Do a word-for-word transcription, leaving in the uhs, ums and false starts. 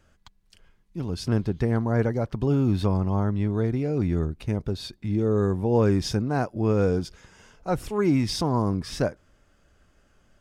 You're listening to Damn Right I Got the Blues on R M U Radio, your campus, your voice. And that was a three-song set